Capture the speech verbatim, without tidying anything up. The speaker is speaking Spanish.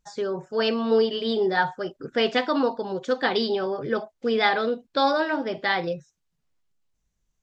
inauguración fue muy linda, fue, fue hecha como con mucho cariño, lo cuidaron todos los detalles.